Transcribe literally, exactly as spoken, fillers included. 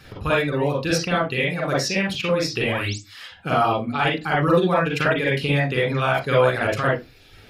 playing the role of Discount Danny. I'm like Sam's Choice Danny. Um, I, I really wanted to try to get a canned Danny laugh going. I tried